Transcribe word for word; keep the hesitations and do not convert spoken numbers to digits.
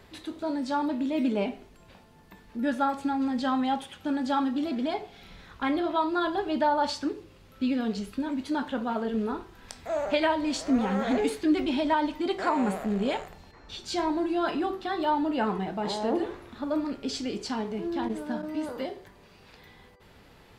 tutuklanacağımı bile bile, gözaltına alınacağım veya tutuklanacağımı bile bile anne babamlarla vedalaştım bir gün öncesinden, bütün akrabalarımla. Helalleştim yani. Hani üstümde bir helallikleri kalmasın diye. Hiç yağmur yokken yağmur yağmaya başladı. Halamın eşi de içeride, kendisi hapisti.